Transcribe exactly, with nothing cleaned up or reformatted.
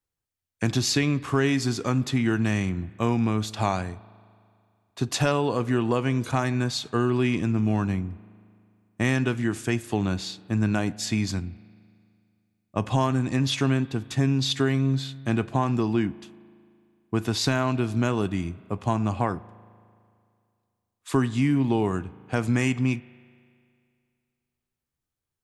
and to sing praises unto your name, O Most High, to tell of your loving kindness early in the morning, and of your faithfulness in the night season, upon an instrument of ten strings and upon the lute, with the sound of melody upon the harp. For you, Lord, have made me